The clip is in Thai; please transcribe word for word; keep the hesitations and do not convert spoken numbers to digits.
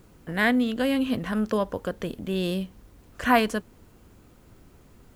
หน้านี้ก็ยังเห็นทำตัวปกติดีใครจะ